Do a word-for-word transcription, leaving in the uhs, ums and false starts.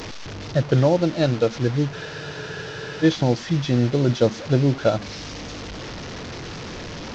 At the northern end of Levuka, the traditional Fijian village of Levuka.